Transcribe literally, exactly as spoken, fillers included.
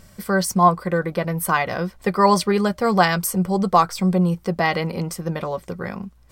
for a small critter to get inside of, the girls relit their lamps and pulled the box from beneath the bed and into the middle of the room.